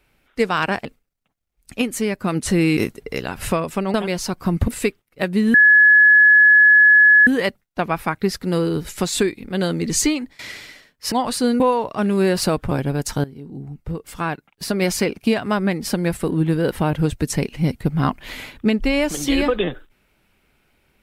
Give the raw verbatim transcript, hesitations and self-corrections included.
Det var der. Indtil jeg kom til, eller for, for nogle, som jeg så kom på, fik at vide, at der var faktisk noget forsøg med noget medicin, som år siden på, og nu er jeg så på hver tredje uge, på, fra, som jeg selv giver mig, men som jeg får udleveret fra et hospital her i København. Men det, jeg men siger... det?